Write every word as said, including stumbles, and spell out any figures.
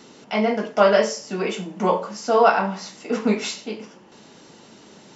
and then the toilet sewage broke so I was filled with shit